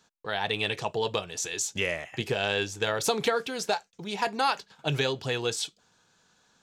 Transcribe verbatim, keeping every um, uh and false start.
we're adding in a couple of bonuses. Yeah. Because there are some characters that we had not unveiled playlists